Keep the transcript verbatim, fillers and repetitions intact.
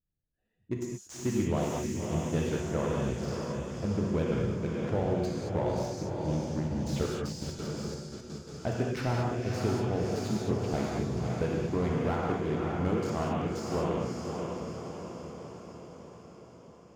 It's city lights in desert gardens, and the weather that crawls across the blue-green surface. As the traffic is so-called super-tight that it's growing rapidly with no time to slow.